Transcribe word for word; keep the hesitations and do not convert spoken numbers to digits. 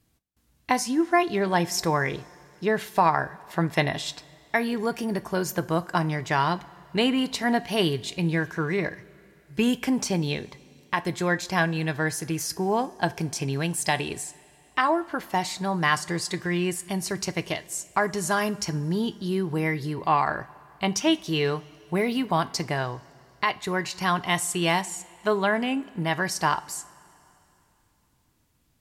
As you write your life story, you're far from finished. Are you looking to close the book on your job? Maybe turn a page in your career? Be continued at the Georgetown University School of Continuing Studies. Our professional master's degrees and certificates are designed to meet you where you are and take you where you want to go. At Georgetown S C S, the learning never stops.